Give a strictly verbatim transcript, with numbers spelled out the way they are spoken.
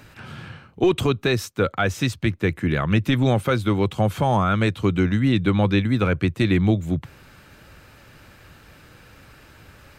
Autre test assez spectaculaire. Mettez-vous en face de votre enfant à un mètre de lui et demandez-lui de répéter les mots que vous